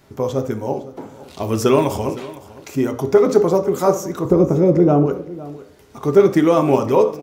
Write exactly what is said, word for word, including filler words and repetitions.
פרשת אמור, אבל זה לא נכון, כי הכותרת של פרשת פנחס היא כותרת אחרת לגמרי. הכותרת היא לא המועדות,